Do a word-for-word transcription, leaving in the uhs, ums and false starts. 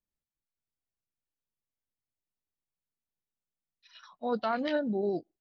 어, 나는 뭐,